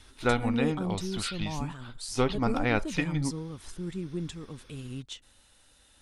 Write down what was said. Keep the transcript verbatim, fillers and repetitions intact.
Salmonellen auszuschließen, sollte man Eier zehn Minuten